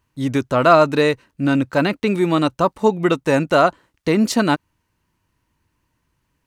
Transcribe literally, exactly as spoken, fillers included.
ಇದ್ ತಡ ಆದ್ರೆ ನನ್ ಕನೆಕ್ಟಿಂಗ್ ವಿಮಾನ ತಪ್ಪ್ ಹೋಗ್ಬಿಡತ್ತೆ ಅಂತ ಟೆನ್ಷನ್ ಆಗ್ತಿದೆ.